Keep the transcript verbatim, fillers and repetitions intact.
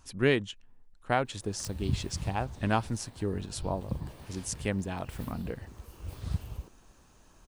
Its bridge crouches this sagacious cat and often secures a swallow as it skims out from under.